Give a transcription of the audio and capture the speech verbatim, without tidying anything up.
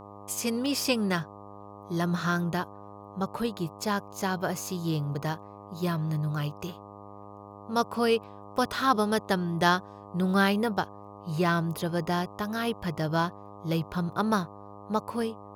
ꯁꯤꯟꯃꯤꯁꯤꯡꯅ ꯂꯝꯍꯥꯡꯗ ꯃꯈꯣꯏꯒꯤ ꯆꯥꯛ ꯆꯥꯕ ꯑꯁꯤ ꯌꯦꯡꯕꯗ ꯌꯥꯝꯅ ꯅꯨꯡꯉꯥꯏꯇꯦ꯫ ꯃꯈꯣꯏ ꯄꯣꯊꯥꯕ ꯃꯇꯝꯗ ꯅꯨꯡꯉꯥꯏꯅꯕ ꯌꯥꯝꯗ꯭ꯔꯕꯗ ꯇꯉꯥꯏꯐꯗꯕ ꯂꯩꯐꯝ ꯑꯃ ꯃꯈꯣꯏ